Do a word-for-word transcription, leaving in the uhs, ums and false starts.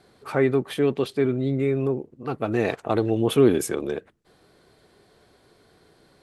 解読しようとしてる人間の、なんかね、あれも面白いですよね。